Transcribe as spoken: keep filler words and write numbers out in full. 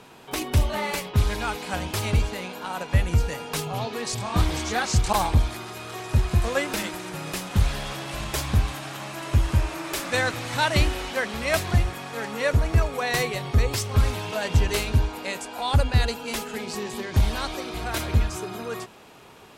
They're not cutting anything out of anything. All this talk is just talk. Believe me. They're cutting, they're nibbling, they're nibbling away at baseline budgeting. It's automatic increases. There's nothing cut against the military.